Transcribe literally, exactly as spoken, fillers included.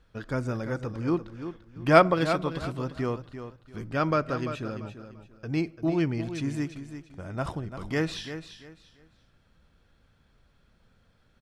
מרכז הנהגת הבריאות, גם ברשתות החברתיות וגם באתרים שלנו. אני אורי מאיר צ'יזיק, ואנחנו ניפגש